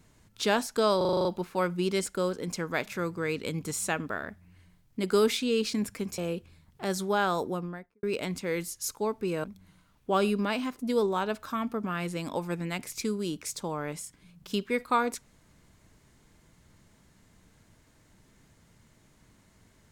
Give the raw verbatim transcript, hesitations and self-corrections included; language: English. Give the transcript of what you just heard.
just go before Venus goes into retrograde in December. Negotiations continue as well when Mercury enters Scorpio. While you might have to do a lot of compromising over the next two weeks, Taurus, keep your cards